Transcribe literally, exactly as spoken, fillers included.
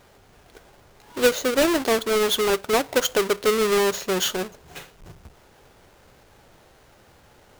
Я все время должна нажимать кнопку, чтобы ты меня услышал.